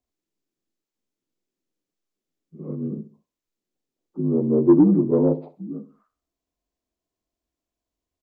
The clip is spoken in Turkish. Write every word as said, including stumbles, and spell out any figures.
Yani bilmiyorum, ne dediğim gibi ben artık